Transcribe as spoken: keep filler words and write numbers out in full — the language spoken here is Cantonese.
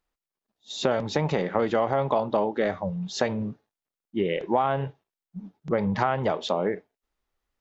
上星期去咗香港島嘅洪聖爺灣泳灘游水